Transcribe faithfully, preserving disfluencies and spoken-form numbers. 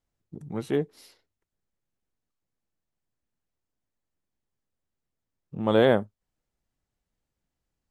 ماشي. امال ايه؟